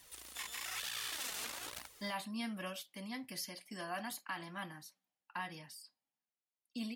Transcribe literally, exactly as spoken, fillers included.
Las miembros tenían que ser ciudadanas alemanas, arias, y